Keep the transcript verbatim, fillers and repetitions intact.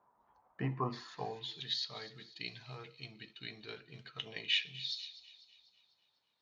People's souls reside within her in between their incarnations.